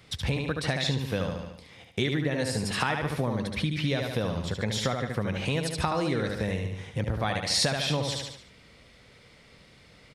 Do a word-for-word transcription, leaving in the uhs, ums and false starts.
paint protection film. Avery Dennison's high-performance P P F films are constructed from enhanced polyurethane and provide exceptional